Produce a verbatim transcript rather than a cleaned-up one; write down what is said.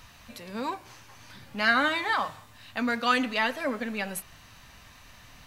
Do? Now I know. And we're going to be out there, we're going to be on this